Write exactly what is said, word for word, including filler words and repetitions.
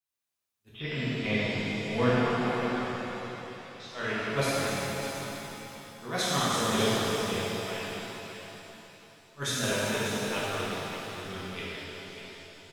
The chicken became more and more popular. It started requesting the restaurant was only open for the person that